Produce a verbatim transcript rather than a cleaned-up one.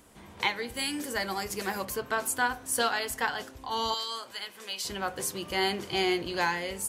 everything because I don't like to get my hopes up about stuff. So I just got like all the information about this weekend, and you guys,